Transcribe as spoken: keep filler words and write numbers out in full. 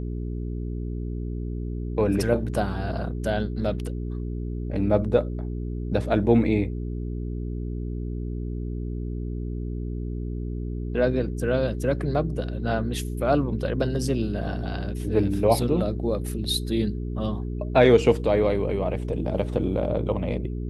قول لي التراك طب. بتاع بتاع المبدأ. المبدأ ده في ألبوم ايه؟ تراك تراك تراك المبدأ لا مش في ألبوم تقريبا نزل آه، في نزل في ظل لوحده. أجواء فلسطين اه. ايوه شفته، ايوه ايوه ايوه، عرفت ال... عرفت ال- الاغنيه دي.